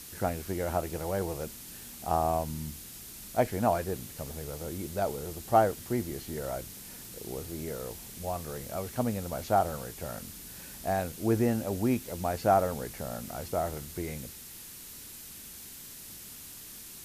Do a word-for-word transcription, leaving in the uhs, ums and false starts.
trying to figure out how to get away with it. Um, actually, no, I didn't come to think about it. That was the prior, previous year. I, it was a year of wandering. I was coming into my Saturn return, and within a week of my Saturn return, I started being